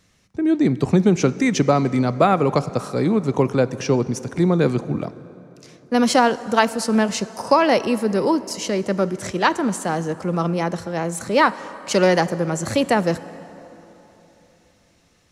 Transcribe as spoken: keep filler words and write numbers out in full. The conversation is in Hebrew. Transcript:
אתם יודעים, תוכנית ממשלתית שבה המדינה באה ולוקחת אחריות וכל כלי התקשורת מסתכלים עליה וכולם. למשל, דרייפוס אומר שכל האי-ודאות שהיית בה בתחילת המסע הזה, כלומר מיד אחרי הזכייה, כשלא ידעת במה זכית ואיך